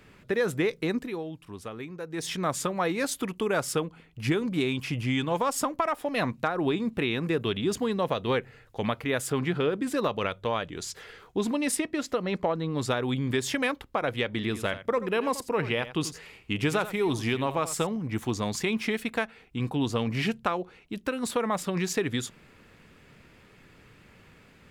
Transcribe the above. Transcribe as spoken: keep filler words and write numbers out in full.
três D, entre outros, além da destinação à estruturação de ambiente de inovação para fomentar o empreendedorismo inovador, como a criação de hubs e laboratórios. Os municípios também podem usar o investimento para viabilizar programas, projetos e desafios de inovação, difusão científica, inclusão digital e transformação de serviços.